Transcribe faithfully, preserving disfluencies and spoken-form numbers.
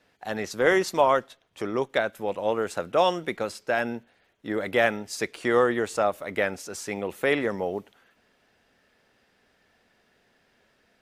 And it's very smart to look at what others have done, because then you again secure yourself against a single failure mode.